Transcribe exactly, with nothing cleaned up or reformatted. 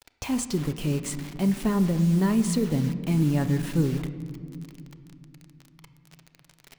tested the cakes, and found them nicer than any other food.